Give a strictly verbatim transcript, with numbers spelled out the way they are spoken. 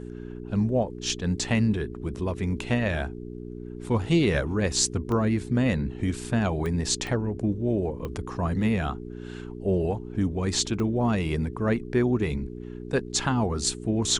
and watched and tended with loving care. For here rest the brave men who fell in this terrible war of the Crimea, or who wasted away in the great building that towers fourscore